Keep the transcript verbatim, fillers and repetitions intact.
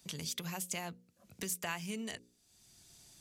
Du hast ja bis dahin